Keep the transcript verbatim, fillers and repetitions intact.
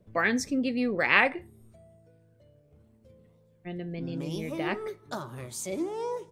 Barnes can give you Rag. Random minion Mayhem in your deck. Arson.